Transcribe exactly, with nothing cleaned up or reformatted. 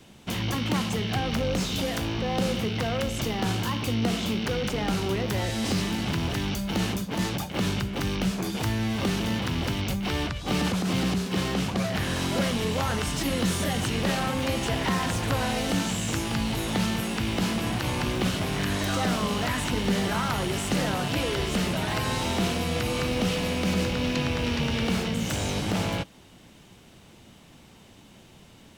I'm captain of this ship, but if it goes down, I can let you go down with it. When you want us two cents, you don't need to ask twice. Don't ask him at all, you're still his